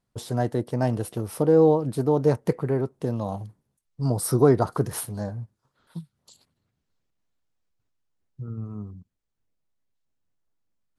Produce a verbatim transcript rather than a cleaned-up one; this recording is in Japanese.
しないといけないんですけど、それを自動でやってくれるっていうのは、もうすごい楽ですね。うん。